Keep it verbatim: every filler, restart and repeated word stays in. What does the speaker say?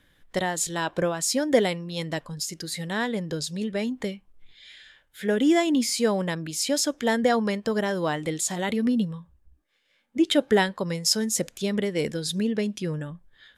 Tras la aprobación de la enmienda constitucional en dos mil veinte, Florida inició un ambicioso plan de aumento gradual del salario mínimo. Dicho plan comenzó en septiembre de dos mil veintiuno